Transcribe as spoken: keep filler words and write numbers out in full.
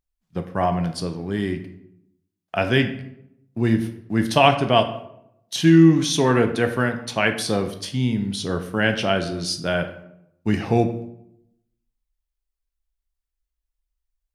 the prominence of the league. I think we've we've talked about two sort of different types of teams or franchises that we hope